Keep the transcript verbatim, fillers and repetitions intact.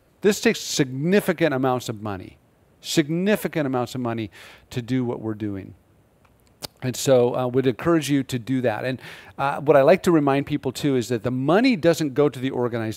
This takes significant amounts of money, significant amounts of money to do what we're doing. And so I uh, would encourage you to do that. And uh, what I like to remind people too is that the money doesn't go to the organization.